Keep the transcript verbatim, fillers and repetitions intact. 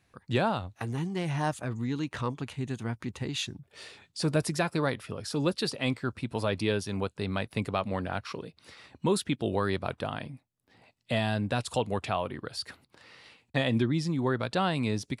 Yeah. And then they have a really complicated reputation. So that's exactly right, Felix. So let's just anchor people's ideas in what they might think about more naturally. Most people worry about dying, and that's called mortality risk. And the reason you worry about dying is because